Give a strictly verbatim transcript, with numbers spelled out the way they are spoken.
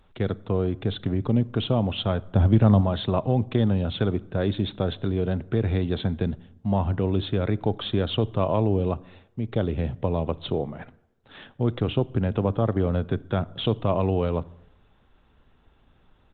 kertoi keskiviikon Ykkösaamussa, että viranomaisilla on keinoja selvittää ISIS-taistelijoiden perheenjäsenten mahdollisia rikoksia sota-alueella, mikäli he palaavat Suomeen. Oikeusoppineet ovat arvioineet, että sota-alueella